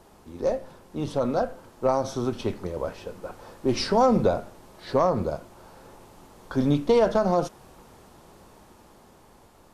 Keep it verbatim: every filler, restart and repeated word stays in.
ile insanlar rahatsızlık çekmeye başladılar. Ve şu anda şu anda klinikte yatan hasta